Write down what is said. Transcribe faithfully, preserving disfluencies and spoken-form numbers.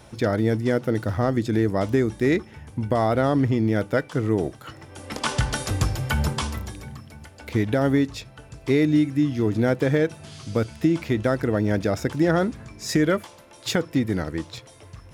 ਕਰਮਚਾਰੀਆਂ ਦੀਆਂ ਤਨਖਾਹਾਂ ਵਿਚਲੇ ਵਾਧੇ ਉੱਤੇ ਬਾਰਾਂ ਮਹੀਨਿਆਂ ਤੱਕ ਰੋਕ। ਖੇਡਾਂ ਵਿੱਚ ਏ ਲੀਗ ਦੀ ਯੋਜਨਾ ਤਹਿਤ ਬੱਤੀ ਖੇਡਾਂ ਕਰਵਾਈਆਂ ਜਾ ਸਕਦੀਆਂ ਹਨ, ਸਿਰਫ ਛੱਤੀ ਦਿਨਾਂ ਵਿੱਚ।